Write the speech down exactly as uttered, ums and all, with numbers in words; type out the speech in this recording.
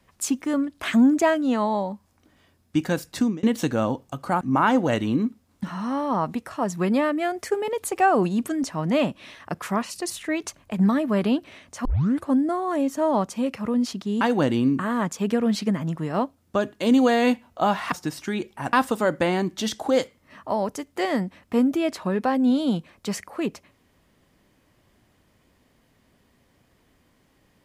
지금 당장이요. Because two minutes ago, across my wedding. 아, because 왜냐하면 two minutes ago, 이 분 전에 across the street at my wedding, 저 건너에서 제 결혼식이 my wedding. 아, 제 결혼식은 아니고요. But anyway, uh, half the street, half of our band just quit. 어, 어쨌든 밴드의 절반이 just quit.